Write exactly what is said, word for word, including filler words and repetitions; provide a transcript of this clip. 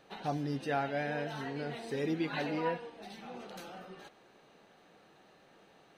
हम नीचे आ गए हैं, हमने शेरी भी खा ली है।